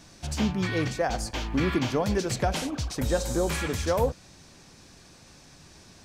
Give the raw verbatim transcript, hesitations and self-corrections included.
T B H S, where you can join the discussion, suggest builds for the show,